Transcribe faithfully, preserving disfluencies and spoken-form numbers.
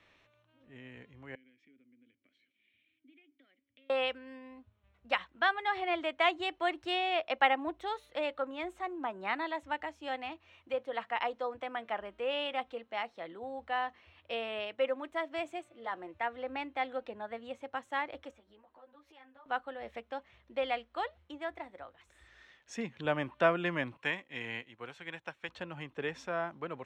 eh, y muy agradecido también del espacio. Director, eh, ya, vámonos en el detalle porque eh, para muchos eh, comienzan mañana las vacaciones. De hecho, las, hay todo un tema en carreteras, que el peaje a Luca, eh, pero muchas veces, lamentablemente, algo que no debiese pasar es que seguimos conduciendo bajo los efectos del alcohol y de otras drogas. Sí, lamentablemente, eh, y por eso que en estas fechas nos interesa, bueno, por